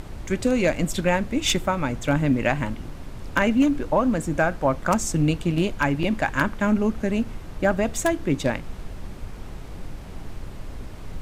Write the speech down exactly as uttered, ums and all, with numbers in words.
Twitter या Instagram पे शिफा माइत्रा है मेरा हैंडल। आईवीएम पे और मज़ेदार पॉडकास्ट सुनने के लिए आईवीएम का ऐप डाउनलोड करें या वेबसाइट पे जाएं।